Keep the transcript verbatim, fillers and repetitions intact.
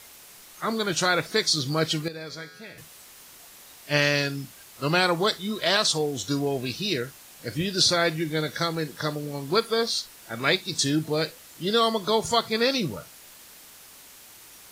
I'm going to try to fix as much of it as I can. And no matter what you assholes do over here, if you decide you're going to come in, come along with us, I'd like you to, but you know I'm going to go fucking anyway.